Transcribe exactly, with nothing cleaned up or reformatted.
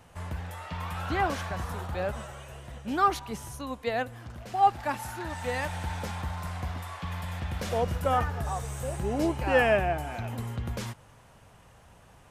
Девушка супер, ножки супер, попка супер. Попка супер.